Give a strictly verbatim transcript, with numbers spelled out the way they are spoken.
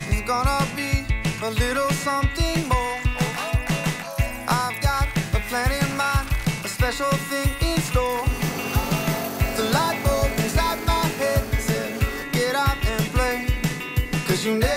Ain't gonna be a little something more. I've got a plan in mind, a special thing in store. The light bulb inside my head said, get out and play, 'cause you never